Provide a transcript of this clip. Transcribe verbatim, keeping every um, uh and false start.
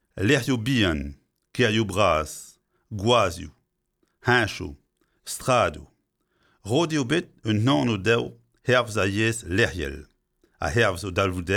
Lerju bien, Kerju bras, Guazio, Hancho, Strado. Rodio bit een nano deu, hervza jes lerjel. A hervzo dalvude